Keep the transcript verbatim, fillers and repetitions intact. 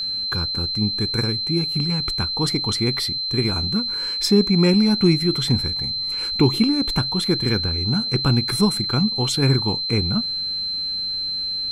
κατά την τετραετία χίλια επτακόσια είκοσι έξι τριάντα σε επιμέλεια του ίδιου του συνθέτη. Το χίλια επτακόσια τριάντα ένα επανεκδόθηκαν ως έργο ένα